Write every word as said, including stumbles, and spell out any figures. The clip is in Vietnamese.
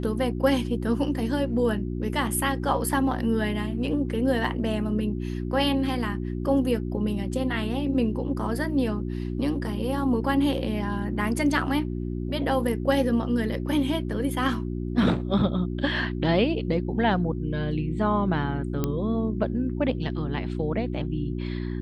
tớ về quê thì tớ cũng thấy hơi buồn. Với cả xa cậu, xa mọi người này, những cái người bạn bè mà mình quen hay là công việc của mình ở trên này ấy, mình cũng có rất nhiều những cái mối quan hệ đáng trân trọng ấy. Biết đâu về quê rồi mọi người lại quen hết tớ thì sao? Đấy, đấy cũng là một lý do mà tớ vẫn quyết định là ở lại phố đấy. Tại vì